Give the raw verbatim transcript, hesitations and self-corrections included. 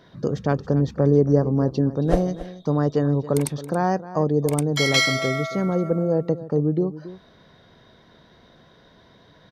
तो स्टार्ट करने से पहले यदि आप हमारे चैनल पर नए हैं तो हमारे चैनल को कर लें सब्सक्राइब और ये दबा लें बेल आइकन पर, जिससे हमारी बनी हुई टेक वीडियो